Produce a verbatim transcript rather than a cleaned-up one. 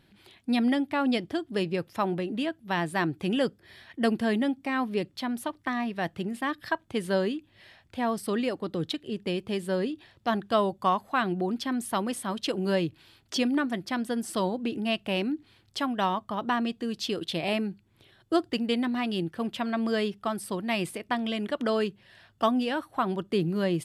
nhằm nâng cao nhận thức về việc phòng bệnh điếc và giảm thính lực, đồng thời nâng cao việc chăm sóc tai và thính giác khắp thế giới. Theo số liệu của Tổ chức Y tế Thế giới, toàn cầu có khoảng bốn trăm sáu mươi sáu triệu người, chiếm năm phần trăm dân số bị nghe kém, trong đó có ba mươi tư triệu trẻ em. Ước tính đến năm hai nghìn không trăm năm mươi, con số này sẽ tăng lên gấp đôi, có nghĩa khoảng một tỷ người